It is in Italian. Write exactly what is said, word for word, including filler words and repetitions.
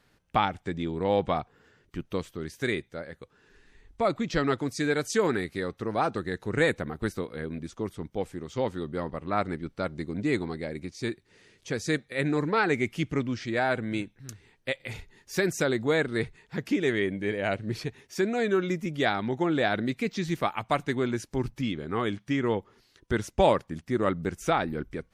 parte di Europa piuttosto ristretta, ecco. Poi qui c'è una considerazione che ho trovato che è corretta, ma questo è un discorso un po' filosofico, dobbiamo parlarne più tardi con Diego magari, che se, cioè se è normale che chi produce armi eh, senza le guerre a chi le vende le armi? Cioè, se noi non litighiamo con le armi, che ci si fa? A parte quelle sportive, no? Il tiro per sport, il tiro al bersaglio, al piattello,